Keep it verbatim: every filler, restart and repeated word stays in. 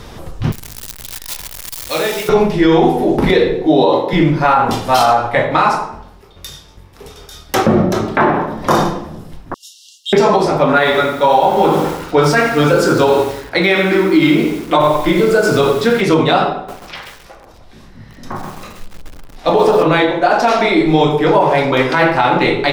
Ở đây thì không thiếu phụ kiện của kìm hàn và kẹp mát. Trong bộ sản phẩm này còn có một cuốn sách hướng dẫn sử dụng. Anh em lưu ý đọc kỹ hướng dẫn sử dụng trước khi dùng nhé. Ở bộ sản phẩm này cũng đã trang bị một phiếu bảo hành mười hai tháng để anh